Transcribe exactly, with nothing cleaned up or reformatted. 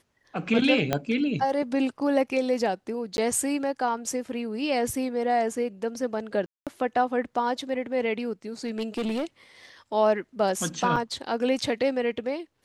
अकेले मतलब अकेले? अरे बिल्कुल अकेले जाती हूँ। जैसे ही मैं काम से फ्री हुई ऐसे ही मेरा ऐसे एकदम से मन करता है, फटाफट पाँच मिनट में रेडी होती हूँ स्विमिंग के लिए। और बस अच्छा। पाँच अगले छठे मिनट में